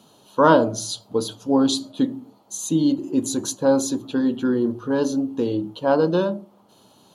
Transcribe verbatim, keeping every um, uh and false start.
France was forced to cede its extensive territory in present-day Canada.